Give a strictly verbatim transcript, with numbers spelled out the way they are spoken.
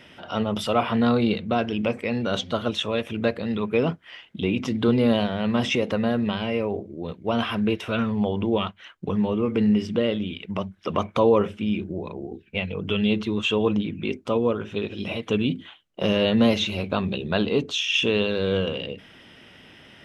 انا بصراحه ناوي بعد الباك اند اشتغل شويه في الباك اند وكده. لقيت الدنيا ماشيه تمام معايا و... و... وانا حبيت فعلا الموضوع. والموضوع بالنسبه لي بت... بتطور فيه و... و... يعني ودنيتي وشغلي بيتطور في في الحته دي. آه ماشي هكمل، ما لقيتش آه